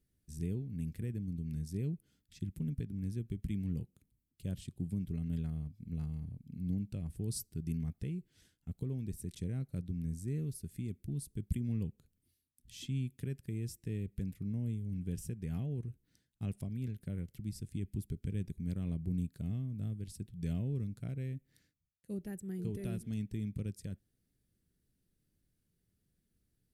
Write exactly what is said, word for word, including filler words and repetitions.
Dumnezeu, ne încredem în Dumnezeu și îl punem pe Dumnezeu pe primul loc. Chiar și cuvântul la noi la, la nuntă a fost din Matei, acolo unde se cerea ca Dumnezeu să fie pus pe primul loc. Și cred că este pentru noi un verset de aur al familiei care ar trebui să fie pus pe perete, cum era la bunica, da? Versetul de aur în care căutați mai, căutați întâi. mai întâi împărăția